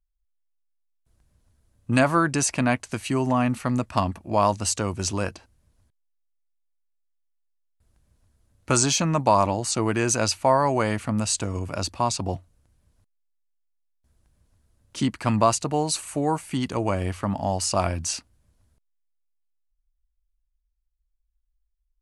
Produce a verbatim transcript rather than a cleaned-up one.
Never disconnect the fuel line from the pump while the stove is lit. Position the bottle so it is as far away from the stove as possible. Keep combustibles four feet away from all sides.